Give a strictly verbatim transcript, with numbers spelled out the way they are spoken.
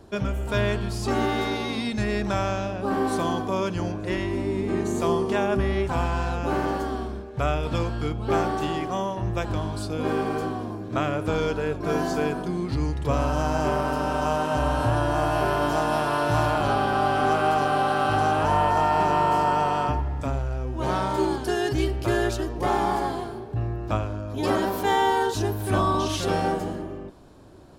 Je me fais du cinéma, sans pognon et sans caméra. Bardot peut partir en vacances, ma vedette c'est toujours toi. Pour te dire que je t'aime, rien à faire, je flanche.